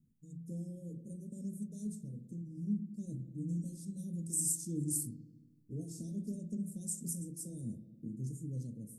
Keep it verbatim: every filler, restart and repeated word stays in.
Então, pra mim é uma novidade, cara, porque eu nunca, eu não imaginava que existia isso. Eu achava que era tão fácil, por exemplo, sei lá, eu já fui viajar pra